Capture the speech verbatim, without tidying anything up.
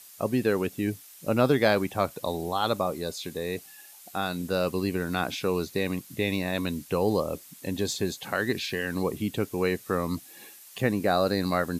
I'll be there with you. Another guy we talked a lot about yesterday on the Believe It or Not show was Danny, Danny Amendola and just his target share and what he took away from Kenny Golladay and Marvin